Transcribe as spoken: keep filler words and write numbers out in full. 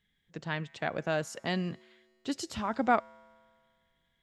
the time to chat with us and just to talk about